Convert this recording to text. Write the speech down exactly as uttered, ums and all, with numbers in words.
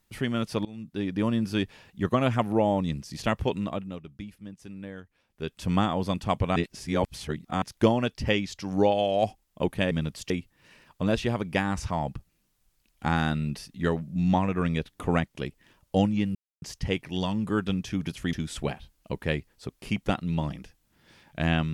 three minutes alone. The, the onions, uh, you're going to have raw onions. You start putting, I don't know, the beef mince in there, the tomatoes on top of that. It's the opposite. It's going to taste raw, okay, minutes. Unless you have a gas hob and you're monitoring it correctly. Onions take longer than two to three to sweat, okay? So keep that in mind. Um,